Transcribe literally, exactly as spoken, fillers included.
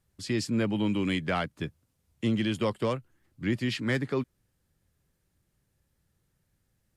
tavsiyesinde bulunduğunu iddia etti. İngiliz doktor, British Medical